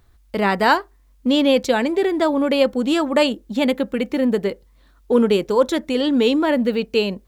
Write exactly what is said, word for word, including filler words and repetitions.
ராதா, நீ நேற்று அணிந்திருந்த உன்னுடைய புதிய உடை எனக்குப் பிடித்திருந்தது. உன்னுடைய தோற்றத்தில் மெய்மறந்துவிட்டேன்.